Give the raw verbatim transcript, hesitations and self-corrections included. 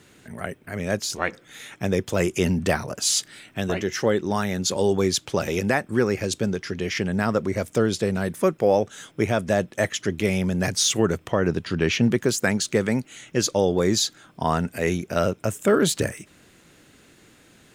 right? I mean, that's right. And they play in Dallas, and the right. Detroit Lions always play. And that really has been the tradition. And now that we have Thursday night football, we have that extra game, and that's sort of part of the tradition because Thanksgiving is always on a, uh, a Thursday.